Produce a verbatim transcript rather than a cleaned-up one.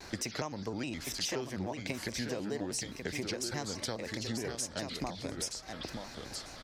It's a common belief that children won't take computer literacy if you just have them take computers and smartphones.